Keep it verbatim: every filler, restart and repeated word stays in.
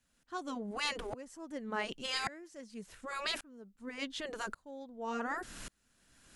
How the wind whistled in my ears as you threw me from the bridge into the cold water.